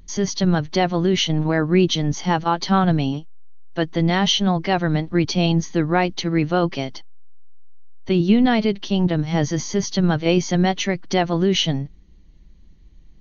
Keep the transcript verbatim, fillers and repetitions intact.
system of devolution where regions have autonomy, but the national government retains the right to revoke it. The United Kingdom has a system of asymmetric devolution.